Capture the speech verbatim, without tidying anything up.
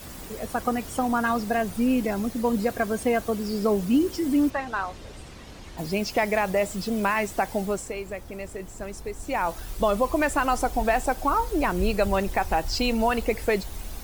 essa conexão Manaus-Brasília. Muito bom dia para você e a todos os ouvintes e internautas. A gente que agradece demais estar com vocês aqui nessa edição especial. Bom, eu vou começar a nossa conversa com a minha amiga Mônica Tati. Mônica, que foi